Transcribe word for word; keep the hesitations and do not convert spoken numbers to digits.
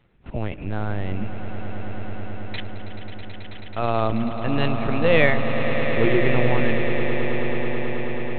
point nine. Um, and then from there, what you're going to want to